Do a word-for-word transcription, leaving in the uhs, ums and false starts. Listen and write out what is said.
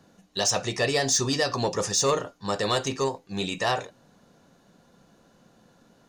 Las aplicaría en su vida como profesor, matemático, militar...